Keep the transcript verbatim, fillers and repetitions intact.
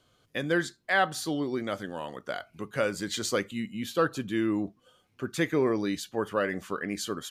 And there's absolutely nothing wrong with that, because it's just like you, you start to do particularly sports writing for any sort of